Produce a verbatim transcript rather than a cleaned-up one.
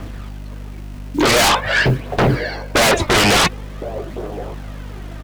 Yeah, that's pretty nice.